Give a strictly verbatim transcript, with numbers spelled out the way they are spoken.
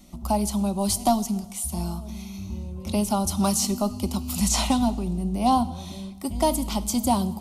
역할이 정말 멋있다고 생각했어요. 그래서 정말 즐겁게 덕분에 촬영하고 있는데요. 끝까지 다치지 않고